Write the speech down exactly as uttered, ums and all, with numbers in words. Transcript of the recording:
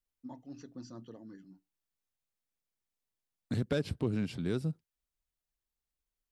uma consequência natural mesmo. Repete, por gentileza.